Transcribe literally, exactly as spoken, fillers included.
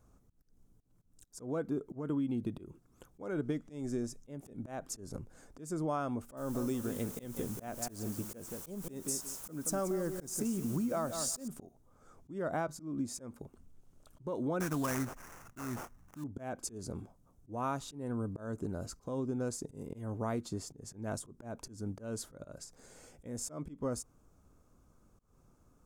So what do, what do we need to do? One of the big things is infant baptism. This is why I'm a firm believer in infant baptism, because infants, from the time we are conceived, we are sinful. We are absolutely sinful. But one of the ways is through baptism, washing and rebirthing us, clothing us in, in righteousness. And that's what baptism does for us. And some people are